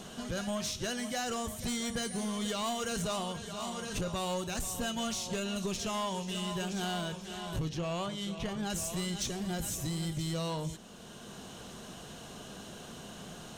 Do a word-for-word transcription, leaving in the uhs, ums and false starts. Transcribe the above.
به مشکل گرفتی بگو یا رضا که با دست مشکل گشا میدهد. کجایی که هستی چه هستی بیا